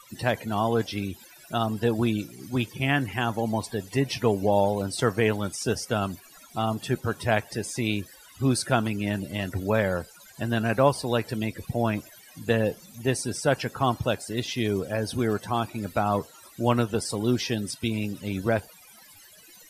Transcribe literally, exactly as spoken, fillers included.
technology um, that we we can have almost a digital wall and surveillance system um, to protect, to see who's coming in and where. And then I'd also like to make a point that this is such a complex issue, as we were talking about one of the solutions being a ref